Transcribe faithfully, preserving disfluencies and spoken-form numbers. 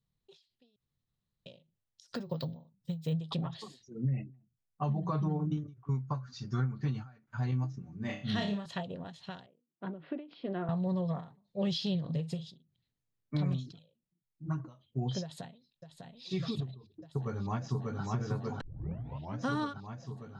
レシピで作ることも全然できます。そうですよね。アボカド、ニンニク、パクチー、どれも手に入入りますもんね。入ります、入ります。はい。あの、フレッシュなものが美味しいので、ぜひ試しうん。てなんか、こください。ください。う、シーフードとかでも合いそうかでも合いそうかでも合いそうかでも合いそうかでも